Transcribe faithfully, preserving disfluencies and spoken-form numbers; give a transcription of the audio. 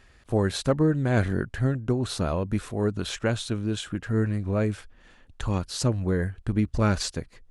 For stubborn matter turned docile before the stress of this returning life, taught somewhere to be plastic.